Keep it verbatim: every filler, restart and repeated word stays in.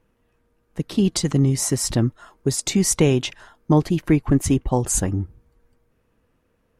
The key to the new system was two-stage multi-frequency pulsing.